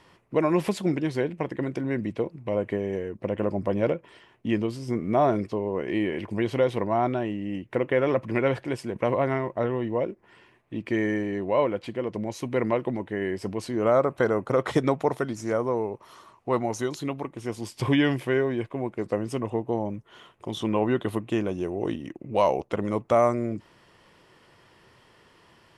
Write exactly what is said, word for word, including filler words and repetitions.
Bueno, no fue su cumpleaños de él, prácticamente él me invitó para que, para que lo acompañara. Y entonces, nada, entonces, el cumpleaños era de su hermana y creo que era la primera vez que le celebraban al- algo igual. Y que, wow, la chica lo tomó súper mal, como que se puso a llorar, pero creo que no por felicidad o, o emoción, sino porque se asustó bien feo y es como que también se enojó con, con su novio, que fue quien la llevó y, wow, terminó tan